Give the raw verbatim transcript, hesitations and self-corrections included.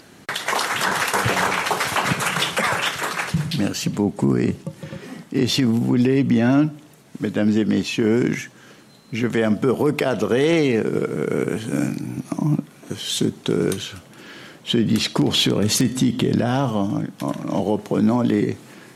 Merci beaucoup. Et, et si vous voulez bien, mesdames et messieurs, je, je vais un peu recadrer euh, cette, ce discours sur l'esthétique et l'art en, en reprenant les,